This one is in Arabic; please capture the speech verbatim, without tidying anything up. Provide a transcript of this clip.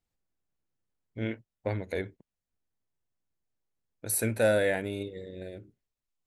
امم فاهمك، ايوه. بس انت يعني،